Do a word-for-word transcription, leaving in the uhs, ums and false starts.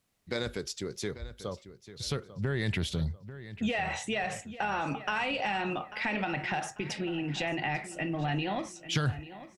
benefits to it too. Benefits so, to it too. So, very interesting. Very interesting. Yes, yes. Um, I am kind of on the cusp between Gen X and millennials. Sure.